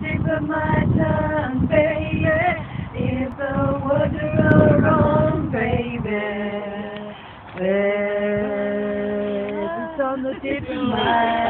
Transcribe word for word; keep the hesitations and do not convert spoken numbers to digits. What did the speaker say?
Tip of my tongue, baby, if the words are wrong, baby, it's on the tip of my